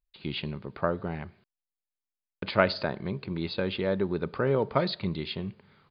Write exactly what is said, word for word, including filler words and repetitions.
execution of a program. A trace statement can be associated with a pre or post condition